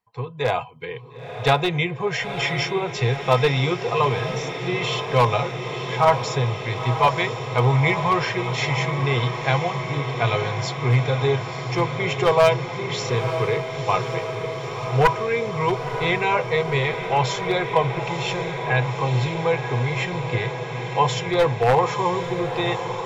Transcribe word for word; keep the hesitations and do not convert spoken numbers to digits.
দেয়া হবে। যাদের নির্ভরশীল শিশু আছে তাদের ইউথ অ্যালাউন্স ত্রিশ ডলার ষাট সেন্ট বৃদ্ধি পাবে এবং নির্ভরশীল শিশু নেই এমন ইউথ অ্যালাউন্স গ্রহীতাদের চব্বিশ ডলার ত্রিশ সেন্ট করে বাড়বে। Motoring group N R M A অস্ট্রেলিয়ার কম্পিটিশন অ্যান্ড কনজিউমার কমিশনকে অস্ট্রেলিয়ার বড় শহরগুলোতে